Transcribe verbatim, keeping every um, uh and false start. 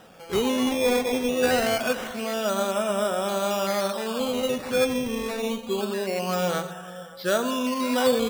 إن هي إلا أسماء سميتموها سميتموها